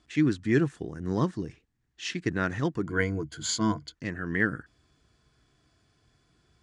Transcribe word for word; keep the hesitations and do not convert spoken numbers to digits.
She was beautiful and lovely. She could not help agreeing with Toussaint and her mirror.